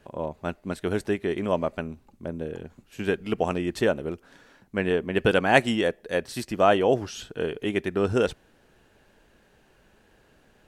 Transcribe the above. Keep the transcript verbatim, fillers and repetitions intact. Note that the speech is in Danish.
Og man, man skal jo helst ikke indrømme, at man, man øh, synes, at lillebror han er irriterende, vel? Men, øh, men jeg bed da mærke i, at, at sidst de var i Aarhus, øh, ikke at det er noget hedder